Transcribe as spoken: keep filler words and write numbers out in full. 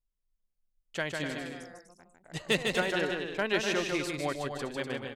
trying to trying to trying to showcase more to, to women